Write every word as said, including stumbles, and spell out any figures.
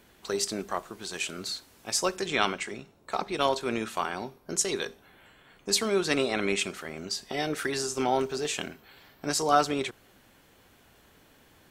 placed in proper positions, I select the geometry, copy it all to a new file, and save it. This removes any animation frames and freezes them all in position, and this allows me to